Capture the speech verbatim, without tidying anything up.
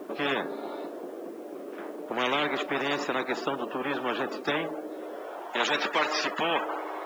porque uma larga experiência na questão do turismo a gente tem, e a gente participou